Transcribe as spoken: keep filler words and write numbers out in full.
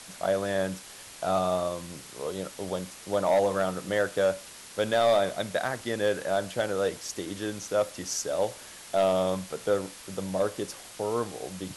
Thailand, um, you know, went went all around America. But now I, I'm back in it, and I'm trying to like stage it and stuff to sell. Um, but the the market's horrible because